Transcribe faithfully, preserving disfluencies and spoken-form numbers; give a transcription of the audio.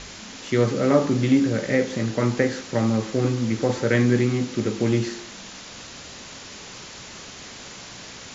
She was allowed to delete her apps and contacts from her phone before surrendering it to the police.